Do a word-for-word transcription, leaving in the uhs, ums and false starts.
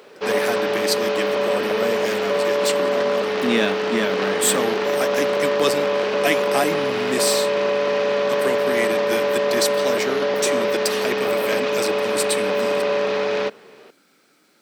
they had to basically give the party away, and I was getting screwed up. Yeah, yeah, right. So I, I, it wasn't. I I misappropriated the, the displeasure to the type of event as opposed to the